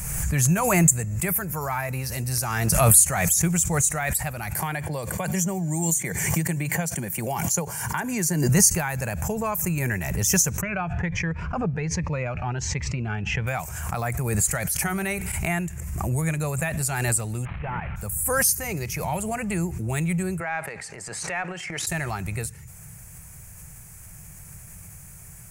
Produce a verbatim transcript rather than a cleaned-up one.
There's no end to the different varieties and designs of stripes. Supersport stripes have an iconic look, but there's no rules here. You can be custom if you want. So I'm using this guide that I pulled off the internet. It's just a printed off picture of a basic layout on a sixty-nine Chevelle. I like the way the stripes terminate, and we're going to go with that design as a loose guide. The first thing that you always want to do when you're doing graphics is establish your center line, because